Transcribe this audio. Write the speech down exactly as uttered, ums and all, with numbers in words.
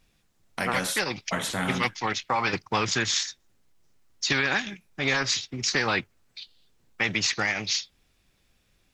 I no, guess I feel like our sound. Team Up For is probably the closest to it. I, I guess you could say like maybe Scrams.